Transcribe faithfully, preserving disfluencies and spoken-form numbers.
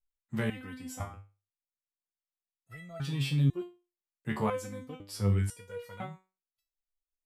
Very gritty sound. Ring modulation input requires an input, so we'll skip that for now.